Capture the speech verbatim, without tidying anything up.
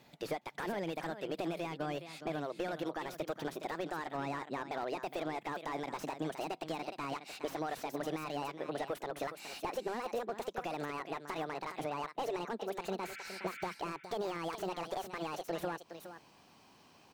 syöttää kanoille, niitä katsottiin miten ne reagoi. Meillä on ollut biologi mukana sitten tutkimassa niitä ravintoarvoa ja, ja meillä on ollut jätefirmoja, jotka auttaa ymmärtää sitä, että millaista jätettä kierrätetään ja missä muodossa ja kummoisia määriä ja kummoisia kustannuksilla. Ja sitten me ollaan lähdetty ihan puhtaasti kokeilemaan ja, ja tarjoamaan niitä ratkaisuja. Ja ensimmäinen kontti muistaakseni taisi lähteä Keniaan ja sen jälkeen lähti Espanjaan ja sitten tuli Suomi.